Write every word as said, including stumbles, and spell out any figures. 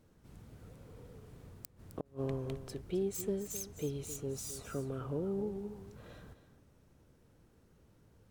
All to pieces, pieces from a whole.